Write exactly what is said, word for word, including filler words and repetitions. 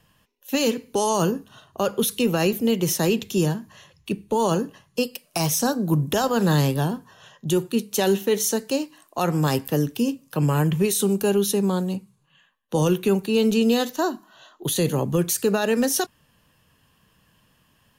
फिर पॉल और उसकी वाइफ ने डिसाइड किया कि पॉल एक ऐसा गुड्डा बनाएगा जो कि चल फिर सके और माइकल की कमांड भी सुनकर उसे माने। पॉल क्योंकि इंजीनियर था, उसे रॉबर्ट्स के बारे में सब